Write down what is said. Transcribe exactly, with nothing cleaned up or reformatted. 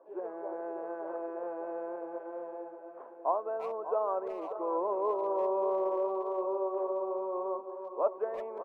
آبرو داری کو واسه این